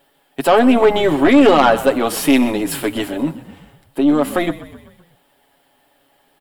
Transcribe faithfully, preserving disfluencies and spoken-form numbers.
It's only when you realize that your sin is forgiven that you are free to